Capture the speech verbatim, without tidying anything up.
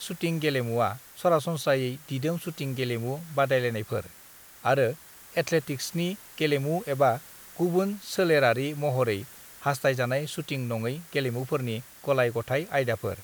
Shooting गेलेमुआ सरासनस्रायै दिदोम शूटिं गेलेमु बादायलायनायफोर आरो एथलेटिक्सनि गेलेमु एबा गुबुन सोलेरारि महरै हास्थायजानाय शूटिं नङै गेलेमुफोरनि गलाय-गथाय आयदाफोर।